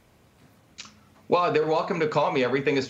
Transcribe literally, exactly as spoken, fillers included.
Well, they're welcome to call me. Everything is